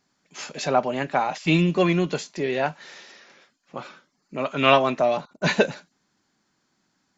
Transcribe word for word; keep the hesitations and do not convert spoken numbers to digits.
Se la ponían cada cinco minutos, tío, ya. Buah, no, lo- no la aguantaba.